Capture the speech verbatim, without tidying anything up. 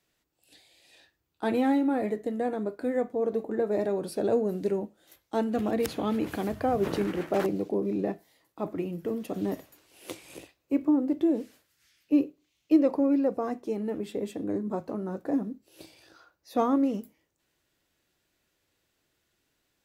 அநியாயமாக எடுத்துட்டா நம்ம கீழே போகிறதுக்குள்ளே வேறு ஒரு செலவு வந்துடும், அந்த மாதிரி சுவாமி கணக்காக வச்சுன்னு இருப்பார் இந்த கோவிலில் அப்படின்ட்டும் சொன்னார். இப்போ வந்துட்டு இந்த கோவிலில் பாக்கி என்ன விசேஷங்கள்னு பார்த்தோம்னாக்க, சுவாமி